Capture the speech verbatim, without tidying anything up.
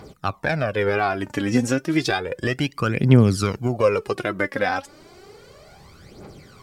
Appena arriverà l'intelligenza artificiale, le piccole news Google potrebbe crearsi.